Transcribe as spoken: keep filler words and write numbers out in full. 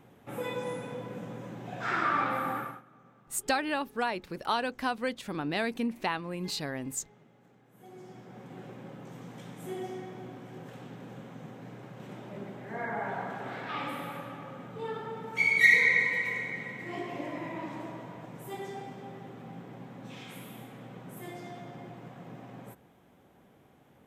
Start it off right with auto coverage from American Family Insurance.